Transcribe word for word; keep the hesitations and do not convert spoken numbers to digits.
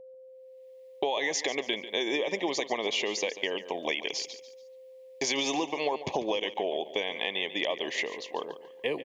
Well, I guess Gundam didn't. I think it was like one of the shows that aired the latest. Because it was a little bit more political than any of the other shows were. It